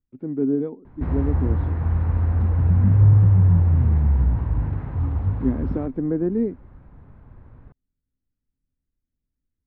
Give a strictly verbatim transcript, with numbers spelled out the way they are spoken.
Bütün bedeli İslam'a olsun. Yani esaretin bedeli